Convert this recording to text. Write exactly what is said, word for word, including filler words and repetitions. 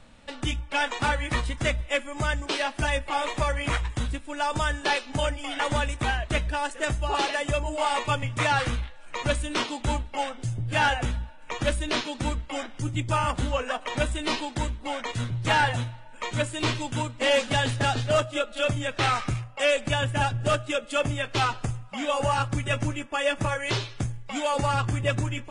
Dick and Harry, she take every man we a fly from foreign. She full of man like money in a wallet. Take her step farther, you me want for me, girl. Dress a little good, good, girl. Dress a little good, good, put it on hold. Dress a little good, good, girl. Dress a little good, hey girl, stop dirty up Jamaica. Hey girl, stop dirty up Jamaica. You a walk with the goodie pa your foreign. You a walk with the goodie.